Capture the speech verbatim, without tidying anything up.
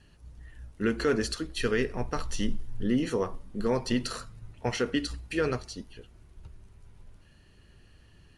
Le code est structuré en parties, livres, grands titres, en chapitres puis en articles.